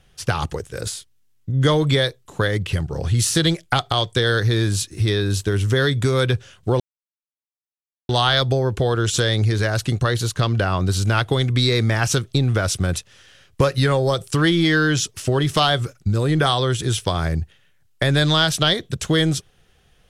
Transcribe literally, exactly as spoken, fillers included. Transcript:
stop with this. Go get Craig Kimbrell. He's sitting out there. His his there's very good, reliable reporters saying his asking price has come down. This is not going to be a massive investment. But you know what? Three years, forty-five million dollars is fine. And then last night, the Twins